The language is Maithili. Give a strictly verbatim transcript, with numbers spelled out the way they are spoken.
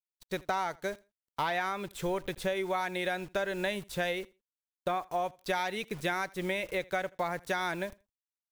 दक्षताक आयाम छोट छै वा निरंतर नहि छै तँ औपचारिक जाँचमे एकर पहचान